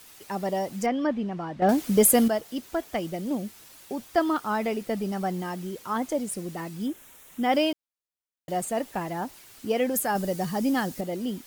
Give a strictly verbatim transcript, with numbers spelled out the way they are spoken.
ಅವರ ಜನ್ಮದಿನವಾದ ಡಿಸೆಂಬರ್ ಇಪ್ಪತ್ತೈದನ್ನು ಉತ್ತಮ ಆಡಳಿತ ದಿನವನ್ನಾಗಿ ಆಚರಿಸುವುದಾಗಿ ನರೇಂದ್ರ ಮೋದಿ ಅವರ ಸರ್ಕಾರ ಎರಡು ಸಾವಿರದ ಹದಿನಾಲ್ಕರಲ್ಲಿ